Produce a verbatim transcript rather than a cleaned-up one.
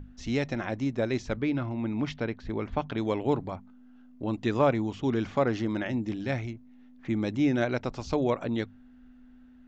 سيات عديدة ليس بينهم من مشترك سوى الفقر والغربة وانتظار وصول الفرج من عند الله في مدينة لا تتصور أن يكون